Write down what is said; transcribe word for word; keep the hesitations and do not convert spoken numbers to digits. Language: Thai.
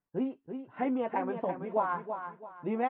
เฮ้ยให้เมียแต่งเป็นศพดีกว่าดีไหม